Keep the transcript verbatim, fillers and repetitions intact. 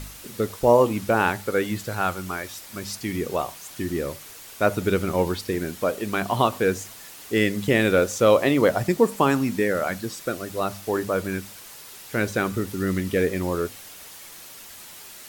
the quality back that I used to have in my my studio. Well, studio, that's a bit of an overstatement, but in my office in Canada. So anyway, I think we're finally there. I just spent like the last forty-five minutes trying to soundproof the room and get it in order.